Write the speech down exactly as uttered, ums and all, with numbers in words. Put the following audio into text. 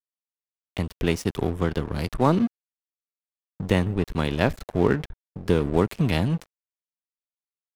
and place it over the right one. Then with my left cord, the working end,